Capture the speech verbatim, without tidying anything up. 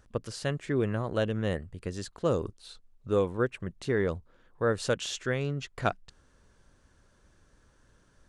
but the sentry would not let him in because his clothes, though of rich material, were of such strange cut